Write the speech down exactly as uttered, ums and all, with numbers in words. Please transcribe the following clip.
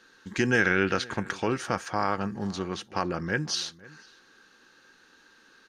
generell das Kontrollverfahren unseres Parlaments